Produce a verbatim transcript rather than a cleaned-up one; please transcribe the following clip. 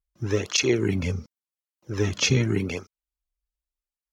They're cheering him. They're cheering him.